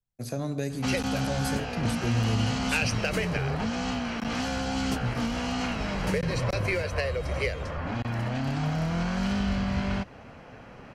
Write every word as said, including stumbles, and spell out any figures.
Sen onu belki YouTube'dan falan seyrettin mi? Hasta meta. Ve despacio hasta el oficial.